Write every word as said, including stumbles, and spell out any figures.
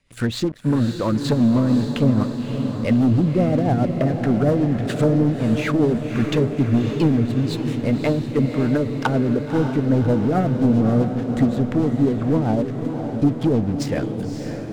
for six months on some minor count, and when he got out, after writing to Funny and Schwartz protecting his innocence and asked him for enough out of the fortune they had robbed him of to support his wife, he killed himself.